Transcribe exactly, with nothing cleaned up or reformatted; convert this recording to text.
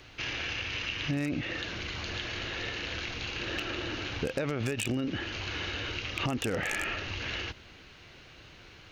Okay. The ever vigilant hunter.